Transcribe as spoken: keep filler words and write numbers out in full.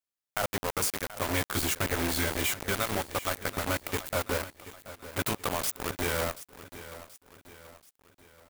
Ádival beszélgettem a mérkőzés megelőzően, és ugye nem mondtam nektek, mert megkérted, de, de tudtam azt, hogy